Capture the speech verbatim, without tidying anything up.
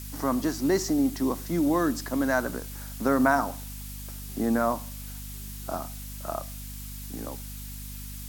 from just listening to a few words coming out of it, their mouth. You know, uh, uh, you know,